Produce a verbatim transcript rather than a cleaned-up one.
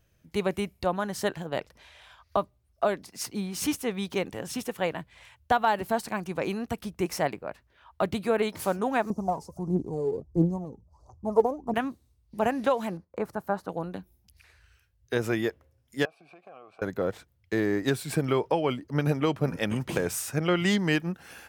det var det, dommerne selv havde valgt. Og, og i sidste weekend, eller sidste fredag, der var det første gang, de var inde, der gik det ikke særlig godt. Og det gjorde det ikke for nogen af dem, som var selvfølgelig øh, Benjamin. Men hvordan, hvordan, hvordan lå han efter første runde? Altså, jeg, jeg synes ikke, han lå særlig godt. Øh, jeg synes, han lå over, men han lå på en anden plads. Han lå lige i midten.